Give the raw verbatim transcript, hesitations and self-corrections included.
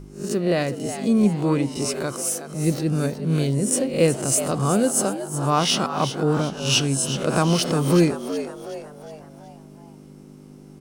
Сопротивляйтесь и не боритесь, как с ветряной мельницей, это становится ваша опора жизни, потому что вы